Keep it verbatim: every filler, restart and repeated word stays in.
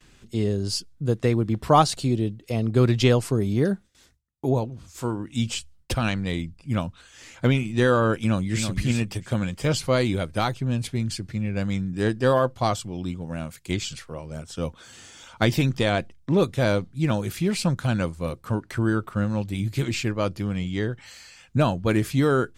is that they would be prosecuted and go to jail for a year? Well, for each time they, you know, I mean, there are, you know, you're you know, subpoenaed you're, to come in and testify. You have documents being subpoenaed. I mean, there there are possible legal ramifications for all that. So I think that, look, uh, you know, if you're some kind of uh, career criminal, do you give a shit about doing a year? No, but if you're